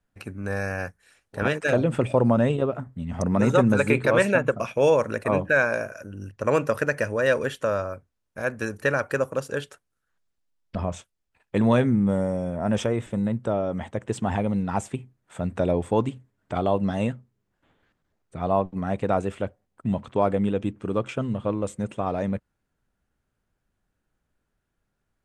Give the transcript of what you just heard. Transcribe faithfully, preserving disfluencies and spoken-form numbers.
لكن آه، كمهنة. وهتتكلم في الحرمانية بقى، يعني حرمانية بالظبط، لكن المزيكا كمهنة أصلا. ف... هتبقى حوار. لكن انت اه. طالما انت واخدها كهواية وقشطة، قاعد بتلعب كده خلاص قشطة. ده حصل. المهم آه، أنا شايف إن أنت محتاج تسمع حاجة من عزفي، فأنت لو فاضي تعال اقعد معايا. تعال اقعد معايا كده أعزف لك مقطوعة جميلة بيت برودكشن، نخلص نطلع على أي